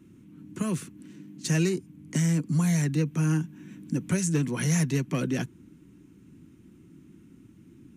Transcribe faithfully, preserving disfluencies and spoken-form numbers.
Prof, Charlie, eh, my idea pa, the president, why idea pa, they are